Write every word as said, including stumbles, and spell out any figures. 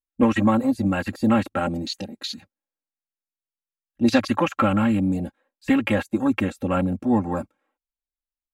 nousi maan ensimmäiseksi naispääministeriksi. Lisäksi koskaan aiemmin selkeästi oikeistolainen puolue